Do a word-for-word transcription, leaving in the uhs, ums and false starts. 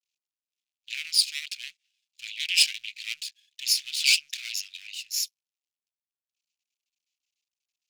Janas Vater war jüdischer Emigrant des Russischen Kaiserreiches.